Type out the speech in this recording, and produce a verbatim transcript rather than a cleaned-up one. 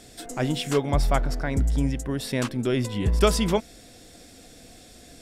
a gente viu algumas facas caindo quinze por cento em dois dias. Então assim, vamos...